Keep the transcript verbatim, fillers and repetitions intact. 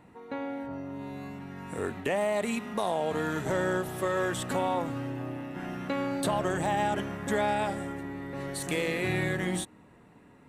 Her daddy bought her her first car, taught her how to drive, scared her